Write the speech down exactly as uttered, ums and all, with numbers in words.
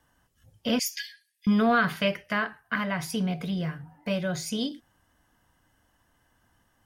Esto no afecta a la simetría, pero sí